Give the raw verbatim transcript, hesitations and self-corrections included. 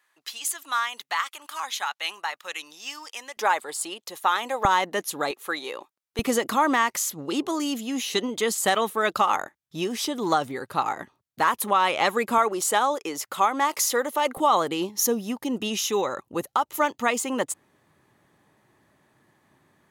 Peace of mind back in car shopping by putting you in the driver's seat to find a ride that's right for you. Because at CarMax, we believe you shouldn't just settle for a car. You should love your car. That's why every car we sell is CarMax certified quality, so you can be sure with upfront pricing that's